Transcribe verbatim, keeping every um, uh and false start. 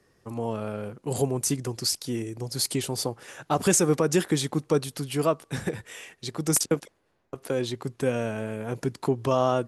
Vraiment euh, romantique dans tout ce qui est, dans tout ce qui est chanson. Après, ça veut pas dire que j'écoute pas du tout du rap. J'écoute aussi un peu de rap, euh, j'écoute euh, un peu de Koba,